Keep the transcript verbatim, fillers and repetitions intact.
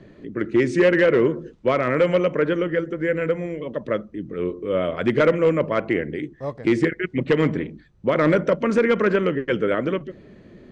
ఇప్పుడు కేసీఆర్ గారు వారు అనడం వల్ల ప్రజల్లోకి వెళ్తుంది అనడం ఒక ఇప్పుడు అధికారంలో ఉన్న పార్టీ అండి. కేసీఆర్ గారు ముఖ్యమంత్రి, వారు అన్నది తప్పనిసరిగా ప్రజల్లోకి వెళ్తుంది. అందులో